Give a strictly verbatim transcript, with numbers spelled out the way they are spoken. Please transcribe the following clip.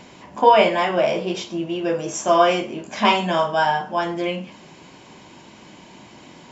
Cole and I were at H D B when we saw it, you kind of uh wondering